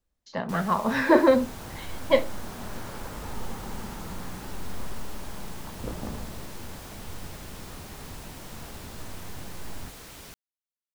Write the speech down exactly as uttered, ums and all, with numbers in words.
的，蛮好。